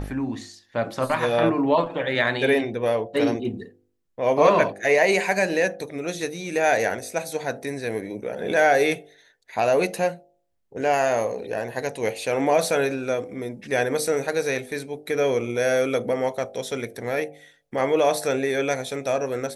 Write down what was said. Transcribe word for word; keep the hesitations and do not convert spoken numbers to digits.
فلوس. فبصراحة خلوا بالظبط. الوضع يعني ايه، ترند بقى سيء والكلام ده. جدا. هو بقول لك اه اي اي حاجه اللي هي التكنولوجيا دي لها يعني سلاح ذو حدين زي ما بيقولوا، يعني لها ايه حلاوتها، ولا يعني حاجات وحشه. يعني هم اصلا ال... من- يعني مثلا حاجه زي الفيسبوك كده، ولا يقول لك بقى مواقع التواصل الاجتماعي معموله اصلا ليه؟ يقول لك عشان تقرب الناس